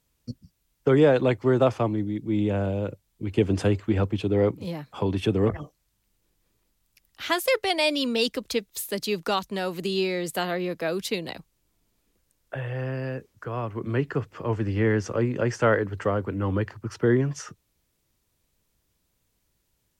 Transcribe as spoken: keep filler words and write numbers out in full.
So yeah, like we're that family. We we uh, we give and take. We help each other out. Yeah. Hold each other up. Has there been any makeup tips that you've gotten over the years that are your go-to now? Uh, God, with makeup over the years, I, I started with drag with no makeup experience.